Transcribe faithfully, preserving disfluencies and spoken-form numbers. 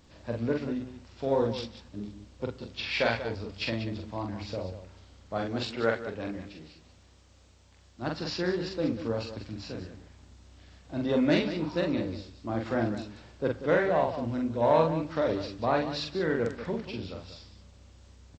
had literally forged and put the shackles of chains upon herself by misdirected energies. That's a serious thing for us to consider. And the amazing thing is, my friends, that very often when God in Christ, by His Spirit, approaches us,